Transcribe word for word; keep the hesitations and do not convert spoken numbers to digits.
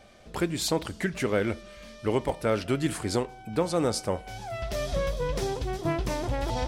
près du centre culturel. Le reportage d'Odile Frison dans un instant.